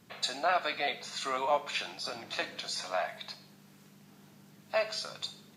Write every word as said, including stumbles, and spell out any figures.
To navigate through options and click to select. Exit.